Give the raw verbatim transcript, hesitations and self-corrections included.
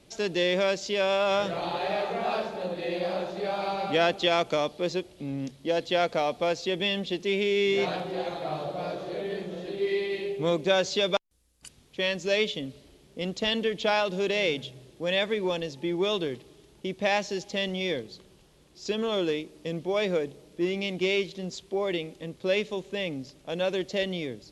देहस्य यच्चाकल्पस्य विंशतिः Mugdasya. Translation. In tender childhood age, when everyone is bewildered, he passes ten years. Similarly, in boyhood, being engaged in sporting and playful things, another ten years.